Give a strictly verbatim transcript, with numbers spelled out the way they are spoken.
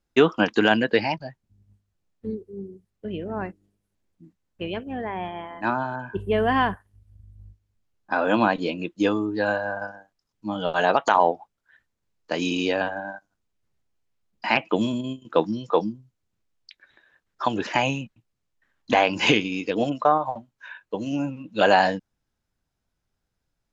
trước rồi tôi lên đó tôi hát thôi. Ừ, ừ, tôi hiểu rồi. Kiểu giống như là Nó nghiệp dư á ha. ừ đúng rồi, dạng nghiệp dư, uh, mà gọi là bắt đầu. Tại vì uh, hát cũng cũng cũng không được hay, đàn thì cũng không có, không cũng gọi là